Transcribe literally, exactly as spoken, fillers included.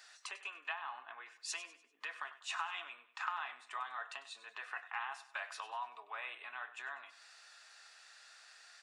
ticking down, and we've seen different chiming times drawing our attention to different aspects along the way in our journey.